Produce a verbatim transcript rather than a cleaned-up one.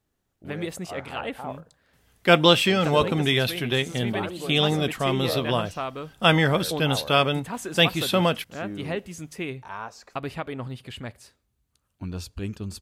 wenn wir es nicht ergreifen. God bless you and welcome to Yesterday in Healing the Traumas of Life. I'm your host, Dennis Dobbin. Thank you so much. Ja, die hält diesen Tee, aber ich habe ihn noch nicht geschmeckt. Und das bringt uns